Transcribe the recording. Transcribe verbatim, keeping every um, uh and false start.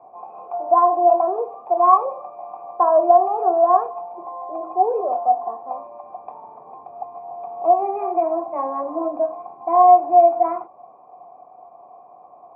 Gabriela Mistral, Pablo Neruda y Julio Cortázar. Ellos le han demostrado al mundo la belleza